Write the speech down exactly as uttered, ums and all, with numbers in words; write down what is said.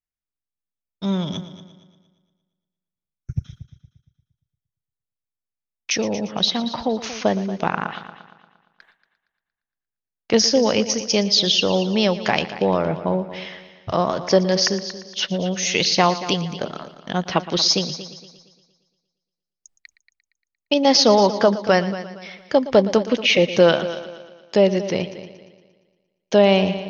嗯，就好像扣分吧。可是我一直坚持说没有改过，然后呃，真的是从学校定的，然后他不信，因为那时候我根本根本都不觉得，对对对对。